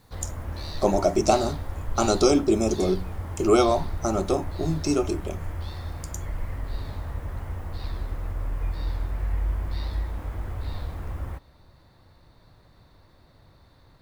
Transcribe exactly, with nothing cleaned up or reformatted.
Como capitana, anotó el primer gol y luego anotó un tiro libre.